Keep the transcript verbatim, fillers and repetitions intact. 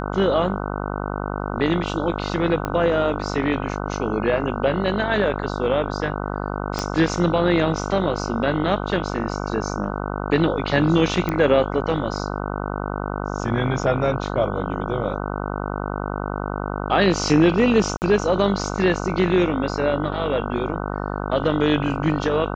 yaptığı an benim için o kişi böyle bayağı bir seviye düşmüş olur. Yani benimle ne alakası var abi, sen stresini bana yansıtamazsın. Ben ne yapacağım senin stresine? Beni kendini o şekilde rahatlatamazsın. Sinirini senden çıkarma gibi değil mi? Aynen, sinir değil de stres. Adam stresli, geliyorum mesela, ne haber diyorum. Adam böyle düzgün cevap